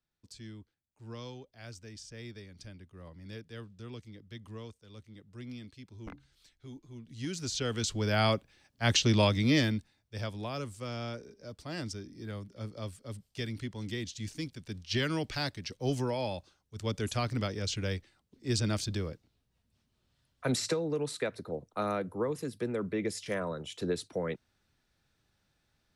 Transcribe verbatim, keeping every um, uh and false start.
to grow as they say they intend to grow. I mean, they're they're they're looking at big growth. They're looking at bringing in people who who who use the service without actually logging in. They have a lot of uh, uh, plans, uh, you know, of, of of getting people engaged. Do you think that the general package overall, with what they're talking about yesterday, is enough to do it? I'm still a little skeptical. Uh, growth has been their biggest challenge to this point.